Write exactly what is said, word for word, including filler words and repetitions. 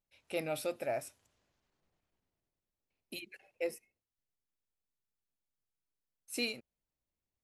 que nosotras. Y es, sí,